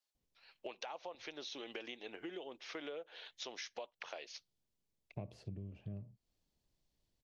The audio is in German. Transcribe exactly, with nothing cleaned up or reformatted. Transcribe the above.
Und davon findest du in Berlin in Hülle und Fülle zum Spottpreis. Absolut, ja.